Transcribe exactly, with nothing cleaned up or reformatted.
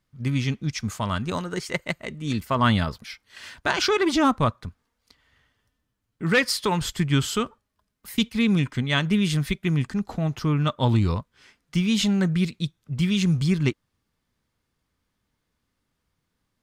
Division üç mü falan diye. Ona da işte değil falan yazmış. Ben şöyle bir cevap attım. Red Storm stüdyosu fikri mülkün, yani Division fikri mülkün kontrolünü alıyor. Division'la bir Division bir ile